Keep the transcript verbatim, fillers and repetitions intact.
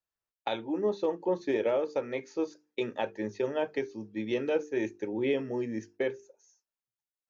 Algunos son considerados anexos en atención a que sus viviendas se distribuyen muy dispersas.